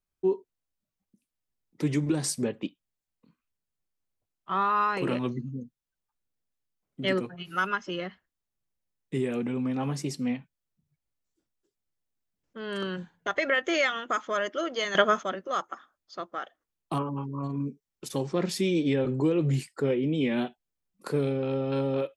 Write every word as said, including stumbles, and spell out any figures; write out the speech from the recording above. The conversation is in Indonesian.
tujuh belas berarti. Oh kurang iya. lebih. Ya gitu. Lumayan lama sih ya. Iya udah lumayan lama sih sebenarnya. Hmm, tapi berarti yang favorit lu, genre favorit lu apa so far? Um, so far sih ya gue lebih ke ini ya, ke